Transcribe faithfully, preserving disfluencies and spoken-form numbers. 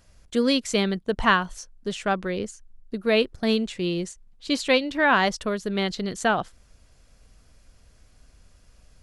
Julie examined the paths, the shrubberies, the great plane trees. She straightened her eyes towards the mansion itself.